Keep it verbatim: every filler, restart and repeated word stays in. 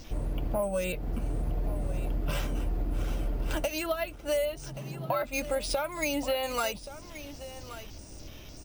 I'll wait. I'll wait. If you liked this, if you liked or if you for some reason like some reason like